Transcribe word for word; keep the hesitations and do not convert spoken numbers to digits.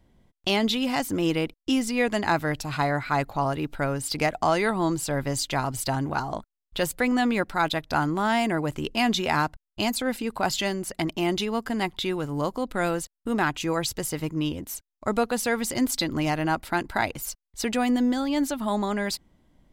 Angie has made it easier than ever to hire high-quality pros to get all your home service jobs done well. Just bring them your project online or with the Angie app, answer a few questions, and Angie will connect you with local pros who match your specific needs. Or book a service instantly at an upfront price. So join the millions of homeowners